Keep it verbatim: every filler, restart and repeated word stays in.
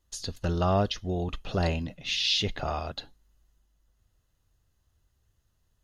West of the large walled plain Schickard.